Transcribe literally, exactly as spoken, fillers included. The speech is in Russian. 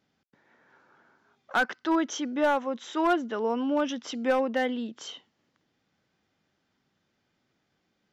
А кто тебя вот создал, он может тебя удалить.